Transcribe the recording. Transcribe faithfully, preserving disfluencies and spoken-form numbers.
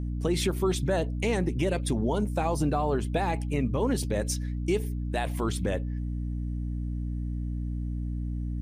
Place your first bet and get up to one thousand dollars back in bonus bets if that first bet